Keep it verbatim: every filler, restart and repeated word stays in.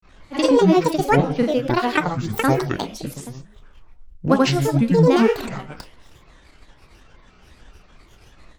What should we do next?